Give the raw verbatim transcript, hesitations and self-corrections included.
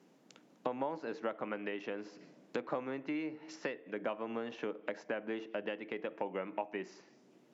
Amongst its recommendations, the committee said the government should establish a dedicated program office.